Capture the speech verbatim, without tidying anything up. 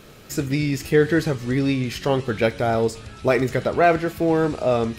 of these characters have really strong projectiles. Lightning's got that Ravager form, um,